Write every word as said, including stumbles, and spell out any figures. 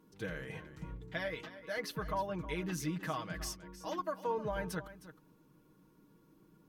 Day. Hey, thanks for calling A to Z Comics. All of our phone lines are...